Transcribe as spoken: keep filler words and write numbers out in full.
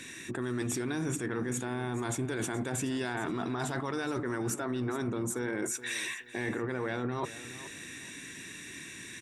Lo que me mencionas, este, creo que está más interesante así, a- ma- más acorde a lo que me gusta a mí, ¿no? Entonces, eh, creo que le voy a dar una